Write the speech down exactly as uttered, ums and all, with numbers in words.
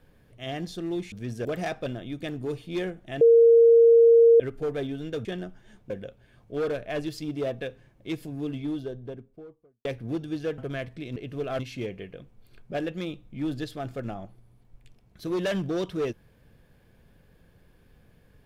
and solution wizard. What happened? You can go here and report by using the or uh, as you see that uh, if we will use uh, the report project with wizard, automatically it will initiate it. But let me use this one for now. So we learned both ways.